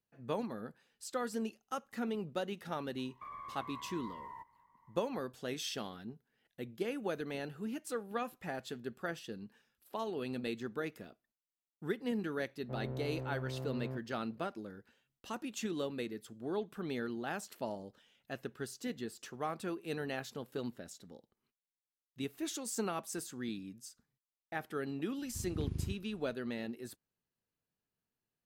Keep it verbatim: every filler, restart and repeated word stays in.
Bomer stars in the upcoming buddy comedy Papi Chulo. Bomer plays Sean, a gay weatherman who hits a rough patch of depression following a major breakup. Written and directed by gay Irish filmmaker John Butler, Papi Chulo made its world premiere last fall at the prestigious Toronto International Film Festival. The official synopsis reads, after a newly single T V weatherman is